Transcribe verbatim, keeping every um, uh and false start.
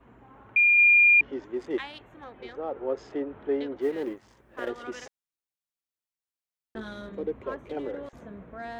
His visit, Ay, sumaw, Azad was seen playing journalist as he sat for the clock cameras. Some bread.